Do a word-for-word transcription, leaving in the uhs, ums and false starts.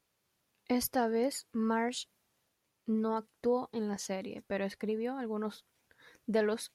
Esta vez Marsh no actuó en la serie, pero escribió algunos de los